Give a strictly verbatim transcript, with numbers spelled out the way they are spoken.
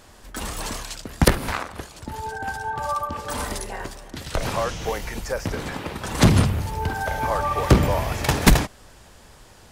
Hardpoint contested. Hardpoint lost.